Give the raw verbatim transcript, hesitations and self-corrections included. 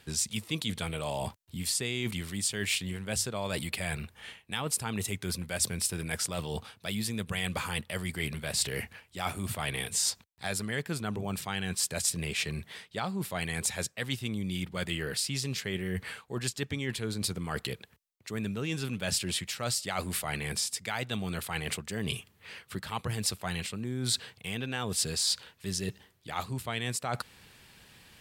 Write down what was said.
is you think you've done it all. You've saved, you've researched, and you've invested all that you can. Now it's time to take those investments to the next level by using the brand behind every great investor, Yahoo Finance. As America's number one finance destination, Yahoo Finance has everything you need, whether you're a seasoned trader or just dipping your toes into the market. Join the millions of investors who trust Yahoo Finance to guide them on their financial journey. For comprehensive financial news and analysis, visit yahoo finance dot com.